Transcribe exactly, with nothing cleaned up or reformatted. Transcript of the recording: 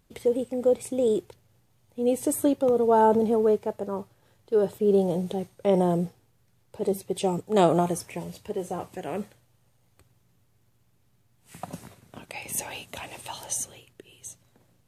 so he can go to sleep. He needs to sleep a little while, and then he'll wake up and I'll do a feeding and and um put his pajamas. No, not his pajamas. Put his outfit on. Okay, so he kind of fell asleep. He's